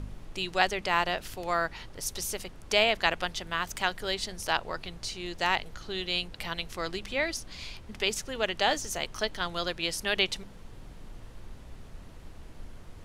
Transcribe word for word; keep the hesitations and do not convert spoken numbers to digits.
the weather data for the specific day. I've got a bunch of math calculations that work into that, including accounting for leap years. And basically what it does is I click on will there be a snow day tomorrow.